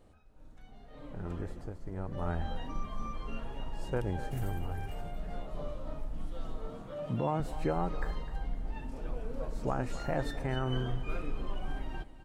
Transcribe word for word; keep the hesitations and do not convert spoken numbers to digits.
I'm just testing out my settings here. My Boss Jock slash Tascam